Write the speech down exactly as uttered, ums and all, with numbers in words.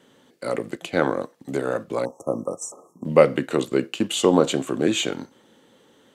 out of the camera, they're a blank canvas. But because they keep so much information,